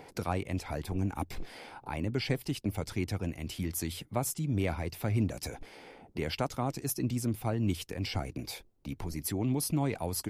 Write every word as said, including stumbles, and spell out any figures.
drei Enthaltungen ab. Eine Beschäftigtenvertreterin enthielt sich, was die Mehrheit verhinderte. Der Stadtrat ist in diesem Fall nicht entscheidend. Die Position muss neu ausgeschrieben